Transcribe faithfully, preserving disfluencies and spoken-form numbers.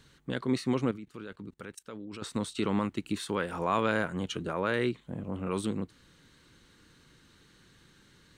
My ako my si môžeme vytvoriť akoby predstavu úžasnosti romantiky v svojej hlave a niečo ďalej, môžeme rozvinúť